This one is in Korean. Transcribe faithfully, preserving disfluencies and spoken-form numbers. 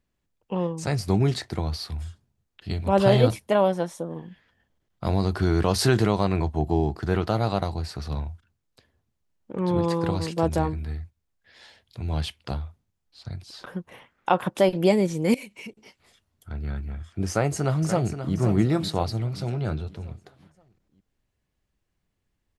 어. 사이언스 너무 일찍 들어갔어. 그게 막 맞아, 파이어, 일찍 들어갔었어. 아마도 그 러셀 들어가는 거 보고 그대로 따라가라고 했어서 좀 일찍 어, 들어갔을 텐데, 맞아. 근데 너무 아쉽다. 사이언스. 아, 갑자기 미안해지네. 아니야, 아니야. 근데 사이언스는 항상, 이번 윌리엄스 와서는 항상 운이 안 좋았던 것 같아.